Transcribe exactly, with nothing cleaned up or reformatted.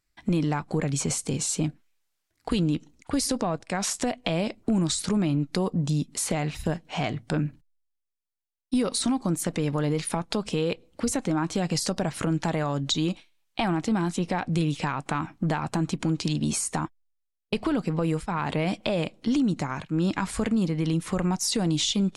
nella cura di se stessi. Quindi questo podcast è uno strumento di self-help. Io sono consapevole del fatto che questa tematica che sto per affrontare oggi è una tematica delicata da tanti punti di vista e quello che voglio fare è limitarmi a fornire delle informazioni scientifiche